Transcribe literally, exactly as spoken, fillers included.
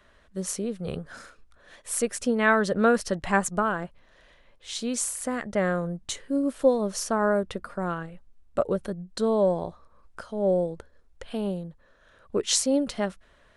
This evening, sixteen hours at most had passed by. She sat down, too full of sorrow to cry, but with a dull, cold pain, which seemed to have